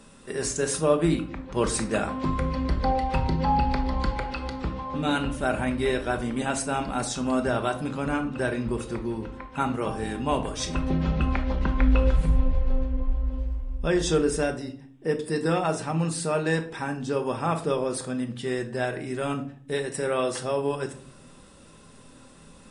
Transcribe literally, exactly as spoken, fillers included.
استثبابی پرسیدم. من فرهنگ قویمی هستم. از شما دعوت میکنم در این گفتگو همراه ما باشید. آقای شعله سعدی، ابتدا از همون سال پنجاه و هفت آغاز کنیم که در ایران اعتراض ها و ات...